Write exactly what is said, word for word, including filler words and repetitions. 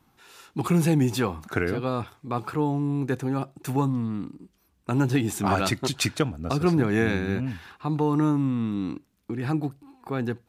뭐 그런 셈이죠. 그래요? 제가 마크롱 대통령 두 번 만난 적이 있습니다. 아, 직접, 직접 만났어요? 아, 그럼요. 예. 음. 한 번은 우리 한국과 이제